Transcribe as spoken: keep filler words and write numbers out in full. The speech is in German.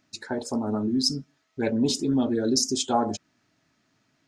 von Analysen werden nicht immer realistisch dargestellt.